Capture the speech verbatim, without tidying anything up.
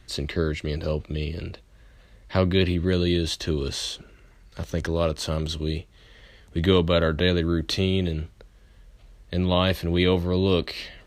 it's encouraged me and helped me, and how good he really is to us. I think a lot of times we we go about our daily routine and in life, and we overlook